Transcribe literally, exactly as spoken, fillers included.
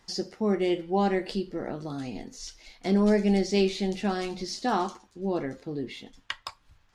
supported Waterkeeper Alliance, an organization trying to stop water pollution.